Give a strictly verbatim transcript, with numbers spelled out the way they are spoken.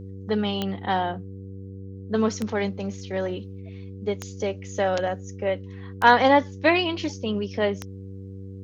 the main, uh, the most important things really did stick. So that's good. Uh, and that's very interesting because